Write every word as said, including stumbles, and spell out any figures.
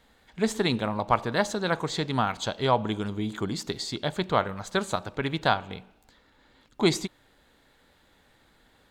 Restringano la parte destra della corsia di marcia e obbligano i veicoli stessi a effettuare una sterzata per evitarli. Questi